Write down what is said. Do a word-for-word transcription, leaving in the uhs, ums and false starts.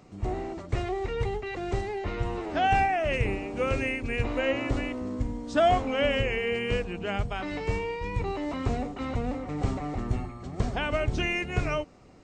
Hey, good evening, baby. So glad to drop by. Haven't seen you in a